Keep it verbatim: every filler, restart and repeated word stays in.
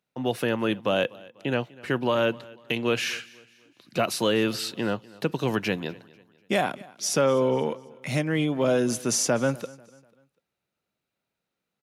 humble family, but, you know, pure blood, English, got slaves, you know, typical Virginian. Yeah. So Henry was the seventh